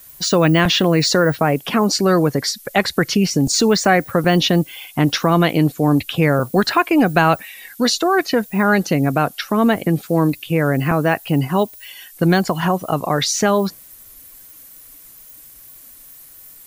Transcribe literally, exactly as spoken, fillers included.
So a nationally certified counselor with ex- expertise in suicide prevention and trauma-informed care. We're talking about restorative parenting, about trauma-informed care and how that can help the mental health of ourselves